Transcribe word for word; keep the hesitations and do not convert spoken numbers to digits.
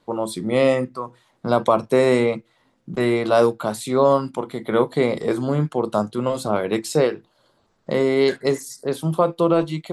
conocimiento, en la parte de, de la educación, porque creo que es muy importante uno saber Excel. Eh, es, es un factor allí que